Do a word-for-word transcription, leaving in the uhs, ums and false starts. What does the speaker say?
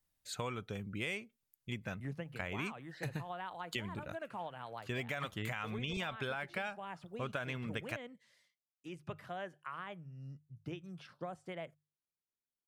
σε όλο το N B A ήταν Καϊρή και Durant. Και δεν κάνω okay. καμία πλάκα όταν ήμουν δεκαετία. Is because I didn't trust it at